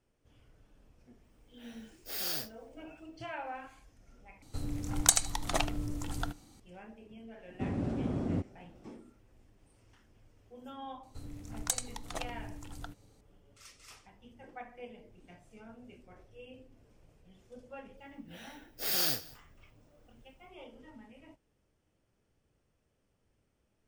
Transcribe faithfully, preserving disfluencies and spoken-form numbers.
Y cuando uno escuchaba, la que van teniendo a lo largo y ancho del país, uno antes decía, aquí está parte de la explicación de por qué el fútbol es tan emblemático. Porque acá de alguna manera